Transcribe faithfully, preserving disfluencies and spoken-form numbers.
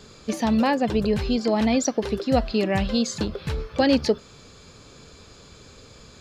isambaza video hizo wanaweza kufikiwa kirahisi, kwani